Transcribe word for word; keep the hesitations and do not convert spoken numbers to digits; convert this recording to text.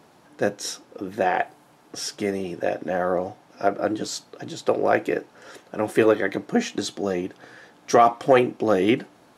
that's that skinny, that narrow. I'm, I'm just, I just don't like it. I don't feel like I can push this blade. Drop point blade,